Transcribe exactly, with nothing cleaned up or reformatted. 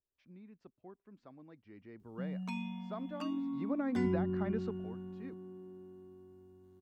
needed support from someone like J J Barea. Sometimes you and I need that kind of support too.